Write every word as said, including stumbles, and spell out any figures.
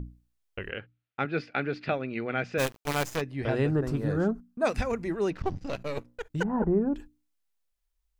Okay. I'm just I'm just telling you when I said when I said you had the in the tiki room. No, that would be really cool though. Yeah, dude.